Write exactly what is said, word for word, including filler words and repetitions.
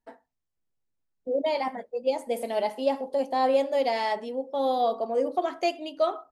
Una de las materias de escenografía justo que estaba viendo era dibujo, como dibujo más técnico,